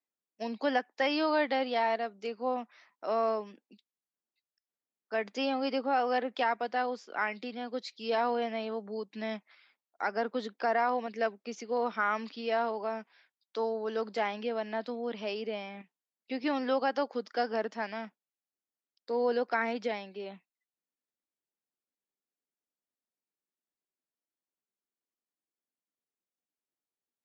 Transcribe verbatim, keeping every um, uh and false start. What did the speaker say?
उनको लगता ही होगा डर यार। अब देखो आ, करती होंगी, देखो अगर क्या पता उस आंटी ने कुछ किया हो या नहीं, वो भूत ने अगर कुछ करा हो, मतलब किसी को हार्म किया होगा, तो वो लोग जाएंगे, वरना तो वो रह ही रहे हैं। क्योंकि उन लोगों का तो खुद का घर था ना, तो वो लोग कहाँ ही जाएंगे।